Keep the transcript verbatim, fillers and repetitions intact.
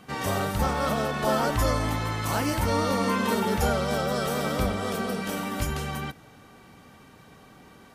Baka baka ayrılırlar.